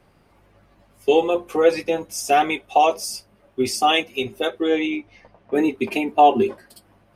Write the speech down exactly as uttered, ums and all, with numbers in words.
Former President Sammy Potts resigned in February when it became public.